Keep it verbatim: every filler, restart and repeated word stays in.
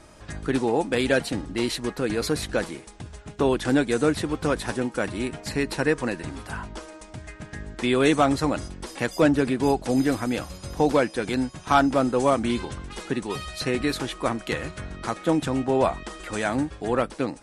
그리고 매일 아침 네 시부터 여섯 시까지 또 저녁 여덟 시부터 자정까지 세 차례 보내드립니다. 브이오에이 방송은 객관적이고 공정하며 포괄적인 한반도와 미국 그리고 세계 소식과 함께 각종 정보와 교양, 오락 등